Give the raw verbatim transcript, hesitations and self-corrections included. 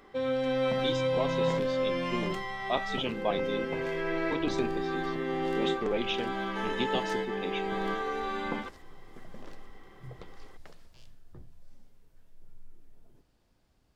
These processes include oxygen binding, photosynthesis, respiration, and detoxification.